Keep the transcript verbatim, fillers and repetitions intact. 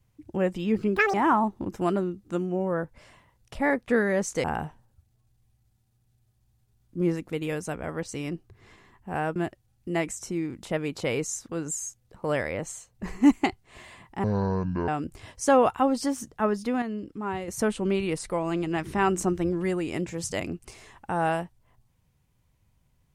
with You Can Get Now, with one of the more characteristic uh, music videos I've ever seen. Um, next to Chevy Chase was hilarious. and, um, so I was just, I was doing my social media scrolling and I found something really interesting. Uh,